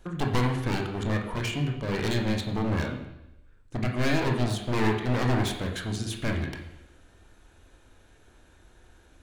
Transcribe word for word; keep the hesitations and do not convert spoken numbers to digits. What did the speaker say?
The Bonafide was not questioned by any reasonable man. The degree of his merit in other respects was disputed.